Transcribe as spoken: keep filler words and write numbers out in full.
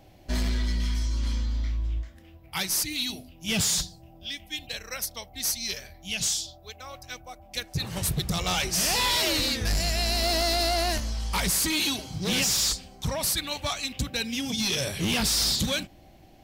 I see you. Yes. Living the rest of this year. Yes. Without ever getting hospitalized. Amen. I see you. Yes. Crossing over into the new year. Yes. twenty